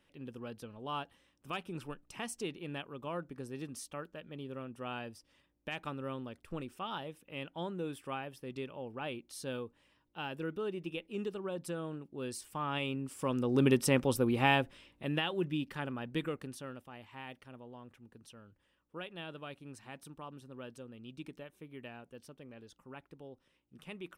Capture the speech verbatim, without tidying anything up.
into the red zone a lot. The Vikings weren't tested in that regard because they didn't start that many of their own drives, back on their own like twenty-five, and on those drives they did all right. So uh, their ability to get into the red zone was fine from the limited samples that we have, and that would be kind of my bigger concern if I had kind of a long-term concern. Right now, the Vikings had some problems in the red zone. They need to get that figured out. That's something that is correctable and can be